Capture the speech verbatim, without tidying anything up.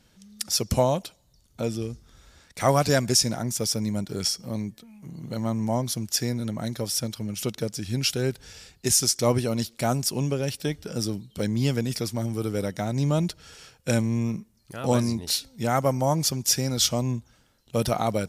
Support. Also Caro hatte ja ein bisschen Angst, dass da niemand ist. Und wenn man morgens um zehn in einem Einkaufszentrum in Stuttgart sich hinstellt, ist es, glaube ich, auch nicht ganz unberechtigt. Also bei mir, wenn ich das machen würde, wäre da gar niemand. Ähm, ja, und weiß ich nicht. Ja, aber morgens um zehn ist schon, Leute arbeiten.